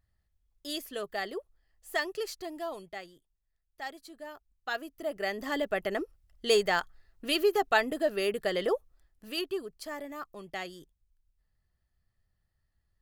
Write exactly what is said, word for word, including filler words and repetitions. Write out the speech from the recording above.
ఈ శ్లోకాలు సంక్లిష్టంగా ఉంటాయి, తరచుగా పవిత్ర గ్రంథాల పఠనం లేదా వివిధ పండుగ వేడుకలలో వీటి ఉచ్చారణ ఉంటాయి.